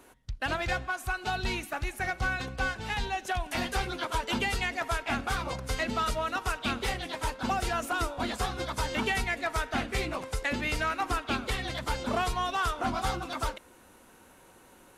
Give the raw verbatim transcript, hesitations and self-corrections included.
La Navidad pasando lista, dice que falta el lechón. El lechón nunca falta. ¿Y quién es que falta? El pavo. El pavo no falta. ¿Y quién es que falta? Pollo asado. Pollo asado nunca falta. ¿Y quién es que falta? El vino. El vino no falta. ¿Y quién es que falta? Romodón. Romodón nunca falta.